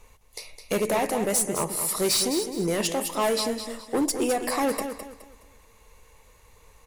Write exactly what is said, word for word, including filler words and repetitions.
Er gedeiht am besten auf frischen, nährstoffreichen und eher kalk